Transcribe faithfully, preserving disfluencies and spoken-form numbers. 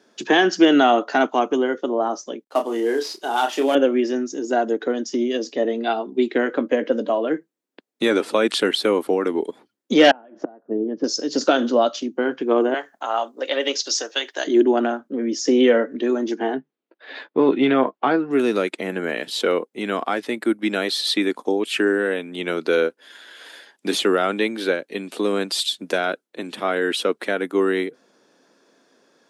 Japan's been uh, kind of popular for the last like couple of years. Uh, actually, one of the reasons is that their currency is getting uh, weaker compared to the dollar. Yeah, the flights are so affordable. Yeah, exactly. It just it's just gotten a lot cheaper to go there. Um, like anything specific that you'd want to maybe see or do in Japan? Well, you know, I really like anime, so you know, I think it would be nice to see the culture and you know the the surroundings that influenced that entire subcategory.